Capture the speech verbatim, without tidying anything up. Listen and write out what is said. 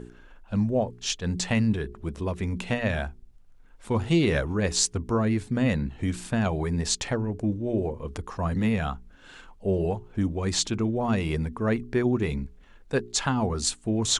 and watched and tended with loving care. For here rest the brave men who fell in this terrible war of the Crimea, or who wasted away in the great building that towers foursquare